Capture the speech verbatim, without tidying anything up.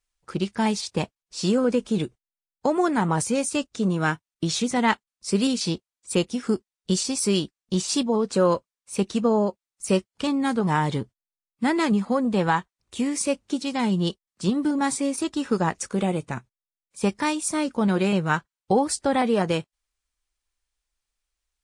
繰り返して使用できる。主な磨製石器には、石皿、すり石、石符、石水、石包丁、石棒、石剣などがある。なな日本では、旧石器時代に人部磨製石符が作られた。世界最古の例は、オーストラリアで、